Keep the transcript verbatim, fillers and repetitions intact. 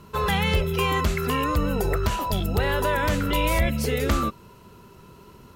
Make it through, whether near to